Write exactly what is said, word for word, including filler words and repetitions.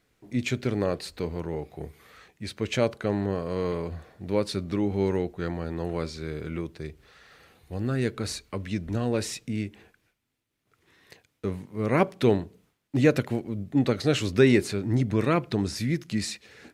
і чотирнадцятого року. І з початком двадцять другого року, я маю на увазі лютий, вона якось об'єдналась і раптом, я так, ну так, знаєш, здається, ніби раптом звідкись